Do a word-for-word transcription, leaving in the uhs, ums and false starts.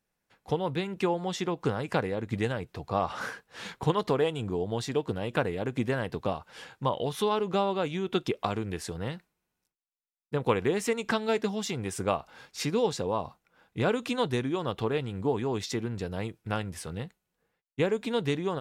この勉強面白くないからやる気出ないとか、このトレーニング面白くないからやる気出ないとか、まあ教わる側が言うときあるんですよね。でもこれ冷静に考えてほしいんですが、指導者はやる気の出るようなトレーニングを用意してるんじゃない、ないんですよね。やる気の出るような